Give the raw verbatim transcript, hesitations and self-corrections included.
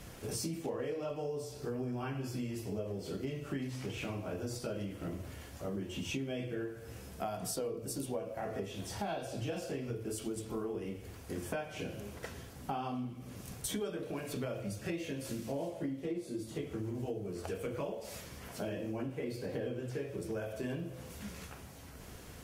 The C four A levels, early Lyme disease, the levels are increased, as shown by this study from uh, Richie Shoemaker. Uh, so this is what our patients had, suggesting that this was early infection. Um, two other points about these patients. In all three cases, tick removal was difficult. Uh, in one case, the head of the tick was left in.